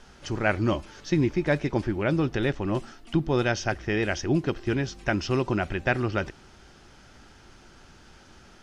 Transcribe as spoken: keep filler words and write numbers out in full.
Churrar no. Significa que configurando el teléfono tú podrás acceder a según qué opciones tan solo con apretar los laterales.